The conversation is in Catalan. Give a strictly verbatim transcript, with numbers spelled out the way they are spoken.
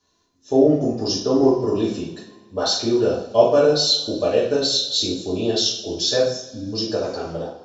Fou un compositor molt prolífic, va escriure òperes, operetes, simfonies, concerts i música de cambra.